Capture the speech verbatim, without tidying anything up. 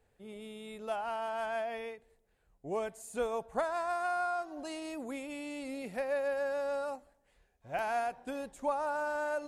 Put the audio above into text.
Light, what so proudly we hailed at the twilight